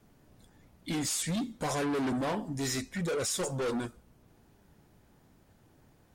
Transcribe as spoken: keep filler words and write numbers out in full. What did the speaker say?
Il suit parallèlement des études à la Sorbonne.